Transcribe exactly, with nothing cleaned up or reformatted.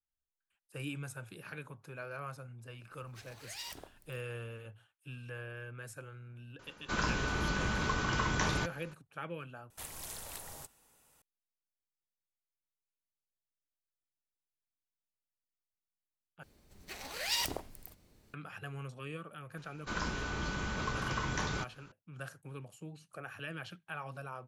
زي ايه مثلا؟ في حاجه كنت بلعبها مثلا زي الكارموشاكس، آه ال- مثلا ال- لعبه السبايك. مفيش حاجه من الحاجات دي كنت بتلعبها ولا؟ أحلام أحلام وأنا صغير، أنا ما كانش عندنا كمبيوتر. كنت مدخل كمبيوتر عشان مدخل كمبيوتر مخصوص، وكان أحلامي عشان أقعد ألعب